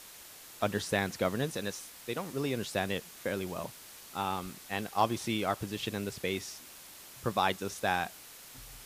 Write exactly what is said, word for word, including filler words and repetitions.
understands governance, and it's, they don't really understand it fairly well. Um, and obviously our position in the space provides us that